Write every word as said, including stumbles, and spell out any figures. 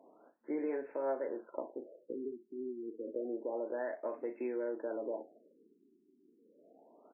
Julian's father is Scottish English music Benny Gallagher of the duo Gallagher.